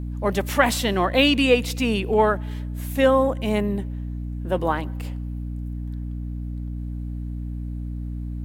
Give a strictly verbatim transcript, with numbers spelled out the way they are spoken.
or depression or A D H D or fill in the blank.